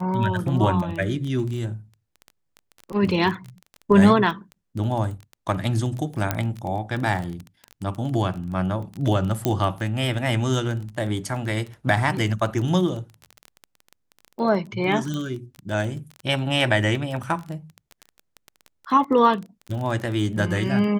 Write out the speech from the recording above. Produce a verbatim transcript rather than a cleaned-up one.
nhưng mà nó Ồ, không đúng buồn bằng cái rồi. If You kia. Ôi thế à? Buồn Đấy, hơn à? đúng rồi. Còn anh Dung Cúc là anh có cái bài nó cũng buồn, mà nó buồn nó phù hợp với nghe với ngày mưa luôn, tại vì trong cái bài hát đấy nó có tiếng mưa, Ôi thế mưa à? rơi đấy, em nghe bài đấy mà em khóc đấy. Khóc luôn. Đúng rồi, tại vì đợt đấy là Ừm,